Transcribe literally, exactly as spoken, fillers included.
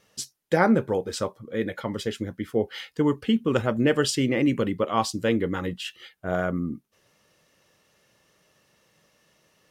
Dan that brought this up in a conversation we had before. There were people that have never seen anybody but Arsene Wenger manage um,